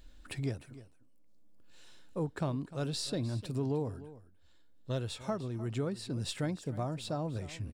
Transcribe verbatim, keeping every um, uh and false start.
together. O come, let us sing unto the Lord. Let us heartily rejoice in the strength of our salvation.